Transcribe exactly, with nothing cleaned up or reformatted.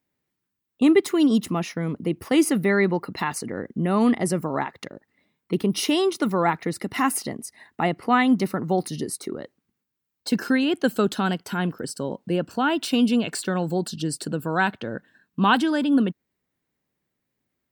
In between each mushroom, they place a variable capacitor known as a varactor. They can change the varactor's capacitance by applying different voltages to it. To create the photonic time crystal, they apply changing external voltages to the varactor, modulating the